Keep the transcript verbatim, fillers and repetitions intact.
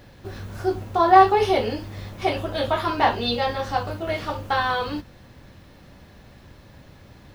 คือตอนแรกก็เห็นเห็นคนอื่นเขาทำแบบนี้กันนะคะก็เลยทำตาม